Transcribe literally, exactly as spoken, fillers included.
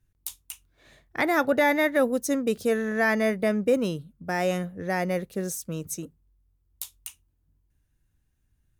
Ana gudanar da hutun bikin ranar Dambe ne bayan ranar Kirsimeti.